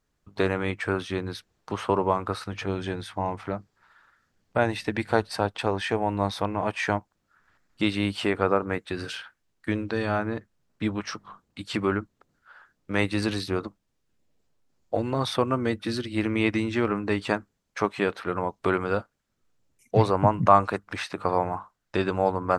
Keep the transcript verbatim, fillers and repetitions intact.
denemeyi çözeceğiniz, bu soru bankasını çözeceğiniz falan filan. Ben işte birkaç saat çalışıyorum, ondan sonra açıyorum. Gece ikiye kadar Medcezir. Günde yani bir buçuk iki bölüm Medcezir izliyordum. Ondan sonra Medcezir yirmi yedinci bölümdeyken çok iyi hatırlıyorum o bölümü de. O zaman dank etmişti kafama. Dedim oğlum ben